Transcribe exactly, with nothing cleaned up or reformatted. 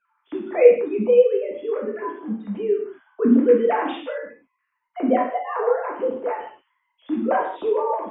He prayed for you daily as he was accustomed to do when you lived at Ashford. And at the hour of his death, he blessed you all.